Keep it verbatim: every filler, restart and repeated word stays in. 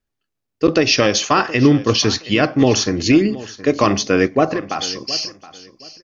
Tot això es fa en un procés guiat molt senzill que consta de quatre passos.